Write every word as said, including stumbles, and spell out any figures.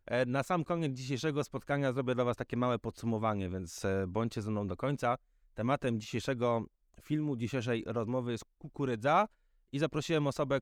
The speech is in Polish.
Na sam koniec dzisiejszego spotkania zrobię dla Was takie małe podsumowanie, więc bądźcie ze mną do końca. Tematem dzisiejszego filmu, dzisiejszej rozmowy jest kukurydza i zaprosiłem osobę,